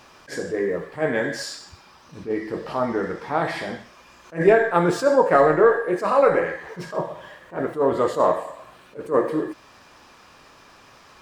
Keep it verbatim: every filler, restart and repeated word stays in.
It's a day of penance, a day to ponder the Passion. And yet, on the civil calendar, it's a holiday. So, kind of throws us off. It throws,